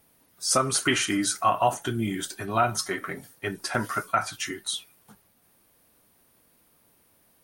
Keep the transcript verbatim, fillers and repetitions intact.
Some species are often used in landscaping in temperate latitudes.